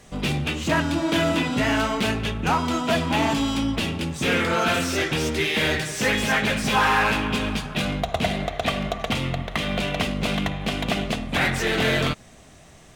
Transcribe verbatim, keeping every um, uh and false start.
Shutting them down at the drop of a hat. Zero to sixty in six seconds flat. Fancy little